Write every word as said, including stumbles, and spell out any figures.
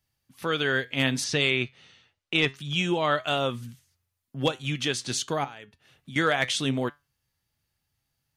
further and say, if you are of what you just described, you're actually more